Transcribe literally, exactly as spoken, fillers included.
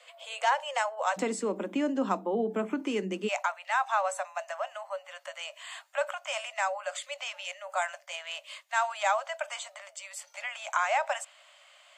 ಹೀಗಾಗಿ ನಾವು ಆಚರಿಸುವ ಪ್ರತಿಯೊಂದು ಹಬ್ಬವು ಪ್ರಕೃತಿಯೊಂದಿಗೆ ಅವಿನಾಭಾವ ಸಂಬಂಧವನ್ನು ಹೊಂದಿರುತ್ತದೆ. ಪ್ರಕೃತಿಯಲ್ಲಿ ನಾವು ಲಕ್ಷ್ಮೀ ದೇವಿಯನ್ನು ಕಾಣುತ್ತೇವೆ. ನಾವು ಯಾವುದೇ ಪ್ರದೇಶದಲ್ಲಿ ಜೀವಿಸುತ್ತಿರಲಿ ಆಯಾ ಪರಿಸ್ಥಿತಿ